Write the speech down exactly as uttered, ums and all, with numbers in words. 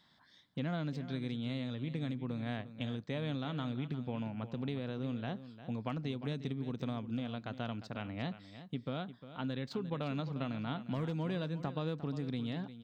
என்னடா நினச்சிட்டு இருக்கிறீங்க? எங்களை வீட்டுக்கு அனுப்பிவிடுங்க, எங்களுக்கு தேவையில்லாம் நாங்கள் வீட்டுக்கு போகணும், மற்றபடி வேறு எதுவும் இல்லை, உங்கள் பணத்தை எப்படியாவது திருப்பி கொடுத்துடும் அப்படின்னு எல்லாம் கத்த ஆரம்பிச்சிடறானுங்க. இப்போ அந்த ரெட் சூட் போட்டவன் என்ன சொல்கிறானுங்கன்னா, மறுபடியும் மறுபடியும் எல்லாத்தையும் தப்பாகவே புரிஞ்சுக்கிறீங்க,